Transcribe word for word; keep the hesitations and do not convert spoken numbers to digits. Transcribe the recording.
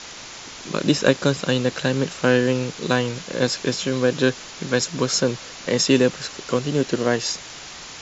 But these icons are in the climate firing line as extreme weather events worsen and sea levels continue to rise.